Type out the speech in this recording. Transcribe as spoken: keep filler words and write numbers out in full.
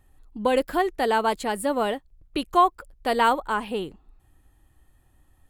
बडखल तलावाच्या जवळ पीकॉक तलाव आहे.